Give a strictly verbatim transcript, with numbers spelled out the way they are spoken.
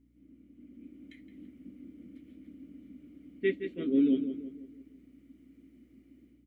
This this one roll on.